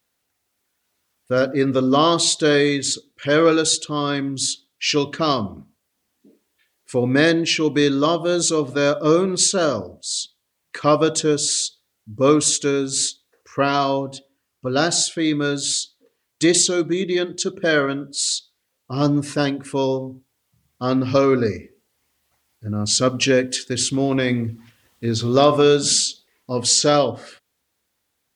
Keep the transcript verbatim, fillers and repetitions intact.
that in the last days perilous times shall come, for men shall be lovers of their own selves, covetous, boasters, proud, blasphemers, disobedient to parents, unthankful, unholy. And our subject this morning is lovers of self.